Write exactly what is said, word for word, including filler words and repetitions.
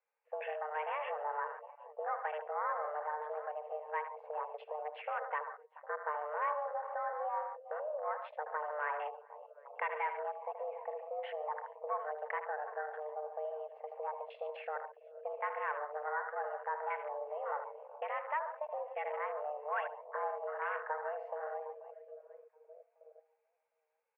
Уже говоря же на вам, но по ритуалу мы должны были призвать святочного черта, а поймали в итоге, ну вот что поймали. Когда вместо искр и снежинок, в облаке которых должен был появиться святочный черт, пентаграмму заволокло непроглядным дымом, и раздался инфернальный вой, а из мрака высунулась